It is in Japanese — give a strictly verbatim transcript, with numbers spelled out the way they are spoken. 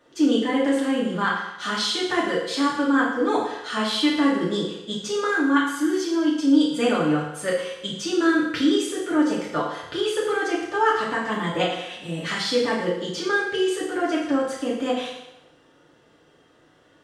地に行かれた際には、ハッシュタグ、シャープマークのハッシュタグに、いちまんは数字のいちにゼロよっつ、いちまんピースプロジェクト、ピースプロジェクトはカタカナで、えー、ハッシュタグいちまんピースプロジェクトをつけて、